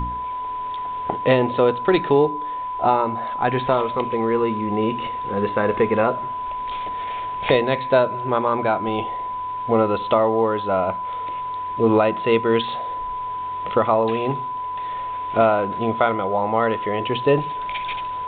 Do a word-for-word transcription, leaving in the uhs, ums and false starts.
And so it's pretty cool. Um, I just thought it was something really unique, and I decided to pick it up. Okay, next up, my mom got me one of the Star Wars uh, little lightsabers for Halloween. Uh, you can find them at Walmart if you're interested.